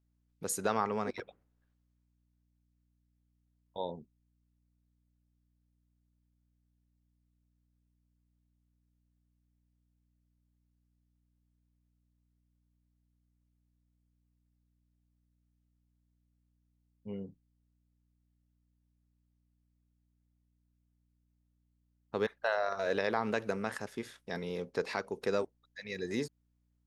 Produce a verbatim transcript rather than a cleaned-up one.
بس ده معلومة انا جايبها. اه. مم. طب انت العيلة عندك دمها خفيف يعني بتضحكوا كده والدنيا لذيذ؟